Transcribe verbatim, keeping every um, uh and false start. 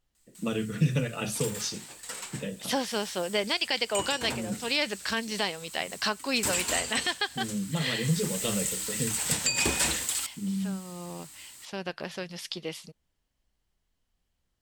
丸くなんかありそうだしみたいな。そうそうそう。で何書いてるか分かんないけど、うん、とりあえず漢字だよみたいな、かっこいいぞみたいな。うん、まあまあよんじゅうも分かんないけどね。うん、そうそうだからそういうの好きですね。